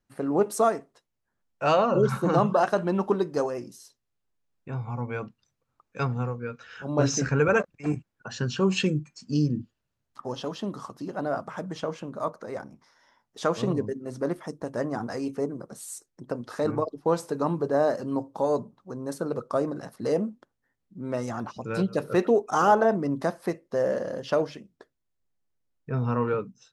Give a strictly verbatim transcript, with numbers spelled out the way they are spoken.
في الويب سايت. اه. فورست جامب اخد منه كل الجوائز. يا نهار ابيض، يا نهار ابيض. امال بس فين؟ خلي بالك ايه، عشان شوشنك تقيل. هو شاوشنج خطير، انا بحب شاوشنج اكتر يعني. شاوشنج اه. بالنسبه لي في حته تانية عن اي فيلم. بس انت متخيل اه. برضه فورست جامب ده النقاد والناس اللي بتقيم الافلام ما يعني لا حاطين لا لا، كفته اعلى من كفه آه، شاوشنج. يا نهار ابيض.